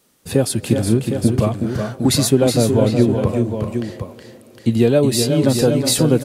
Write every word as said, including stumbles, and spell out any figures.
faire ce qu'il veut ou pas, ou si cela va avoir lieu ou pas. Il y a là aussi l'interdiction